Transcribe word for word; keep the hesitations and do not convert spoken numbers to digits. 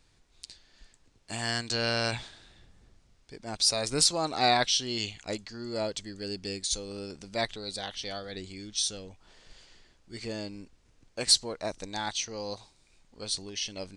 And uh, bitmap size. This one I actually I grew out to be really big, so the, the vector is actually already huge. So we can export at the natural resolution of